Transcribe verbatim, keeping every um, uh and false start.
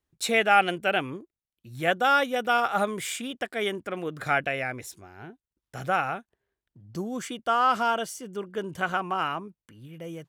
उच्छेदानन्तरं यदा यदा अहं शीतकयन्त्रम् उद्घाटयामि स्म तदा दूषिताहारस्य दुर्गन्धः मां पीडयति।